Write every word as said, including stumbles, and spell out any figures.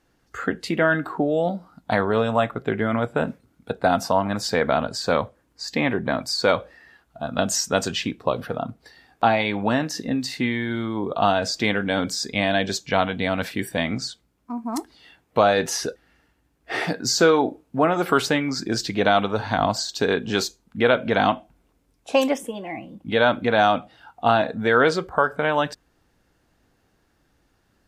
pretty darn cool. I really like what they're doing with it, but that's all I'm going to say about it. So Standard Notes. So uh, that's that's a cheap plug for them. I went into uh, Standard Notes and I just jotted down a few things. Uh-huh. But so one of the first things is to get out of the house, to just get up, get out. Change of scenery. Get up, get out. Uh, there is a park that I like to